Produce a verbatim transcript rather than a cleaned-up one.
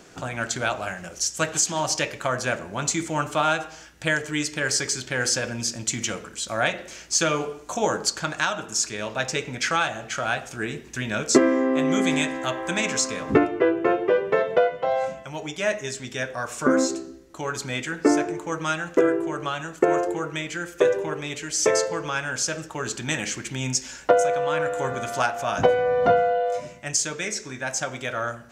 playing our two outlier notes. It's like the smallest deck of cards ever. One, two, four, and five, pair of threes, pair of sixes, pair of sevens, and two jokers, all right? So chords come out of the scale by taking a triad, tri, three, three notes, and moving it up the major scale. And what we get is we get our first chord is major, second chord minor, third chord minor, fourth chord major, fifth chord major, sixth chord minor, or seventh chord is diminished, which means it's like a minor chord with a flat five. And so basically that's how we get our